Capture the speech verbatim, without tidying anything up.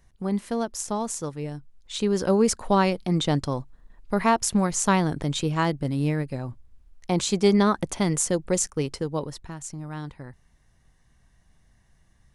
When Philip saw Sylvia, she was always quiet and gentle, perhaps more silent than she had been a year ago, and she did not attend so briskly to what was passing around her.